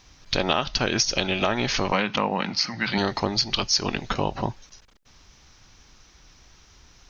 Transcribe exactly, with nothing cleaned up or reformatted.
Der Nachteil ist eine lange Verweildauer in zu geringer Konzentration im Körper.